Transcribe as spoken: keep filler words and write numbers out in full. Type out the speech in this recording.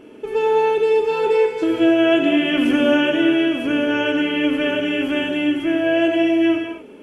Veni, veni, veni, veni, veni, veni.